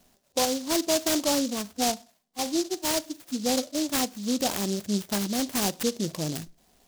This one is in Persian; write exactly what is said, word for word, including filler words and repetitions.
با این حال بازم گاهی وقتا از اینکه بعضی چیزا رو اینقدر زود و عمیق میفهمن تعجب میکنم.